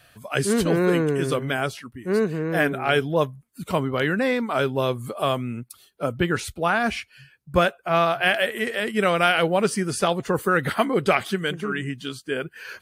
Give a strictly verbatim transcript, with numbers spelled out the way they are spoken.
I still mm-hmm. think is a masterpiece. Mm-hmm. And I love Call Me By Your Name. I love um, uh, Bigger Splash. But, uh, I, I, you know, and I, I want to see the Salvatore Ferragamo documentary he just did.